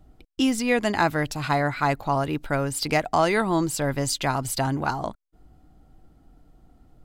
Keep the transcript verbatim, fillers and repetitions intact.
Easier than ever to hire high-quality pros to get all your home service jobs done well.